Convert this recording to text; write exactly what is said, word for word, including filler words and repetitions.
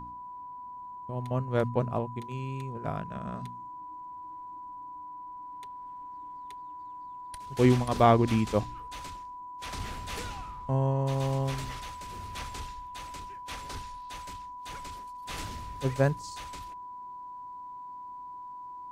Common weapon alchemy, wala na. Ito yung mga bago dito. Um, events.